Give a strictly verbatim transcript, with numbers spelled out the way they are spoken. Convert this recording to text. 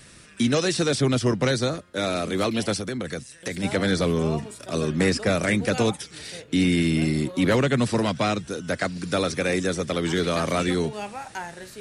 I no deixa de ser una sorpresa eh, arribar al mes de setembre, que tècnicament és el, el mes que arrenca tot, i, i veure que no forma part de cap de les graelles de televisió i de la ràdio